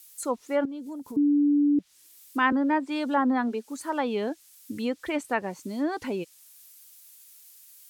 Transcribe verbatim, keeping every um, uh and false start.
सफ्टवेयारनि गुनखौ मानोना जेब्लानो आं बेखौ सालायो, बेयो क्रेश जागासिनो थायो।